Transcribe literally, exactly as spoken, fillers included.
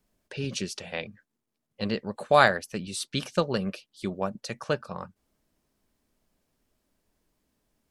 pages to hang, and it requires that you speak the link you want to click on.